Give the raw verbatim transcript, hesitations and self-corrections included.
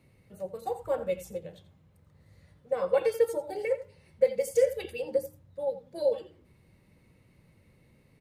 the focus of convex mirror. Now, what is the focal length? The distance between this pole